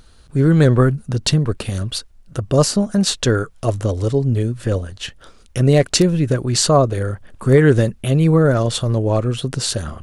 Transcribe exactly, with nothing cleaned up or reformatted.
We remembered the timber camps, the bustle and stir of the little new village, and the activity that we saw there greater than anywhere else on the waters of the Sound.